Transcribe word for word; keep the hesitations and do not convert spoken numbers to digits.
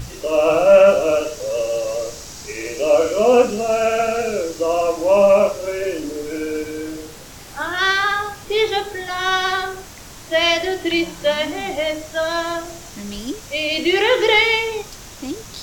Ah, si je pleure, c'est de tristesse. Me? Et du regret. Thank